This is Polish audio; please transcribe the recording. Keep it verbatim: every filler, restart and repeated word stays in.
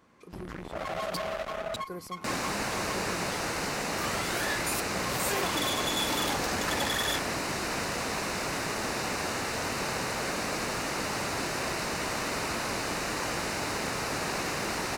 odróżnić te, które są...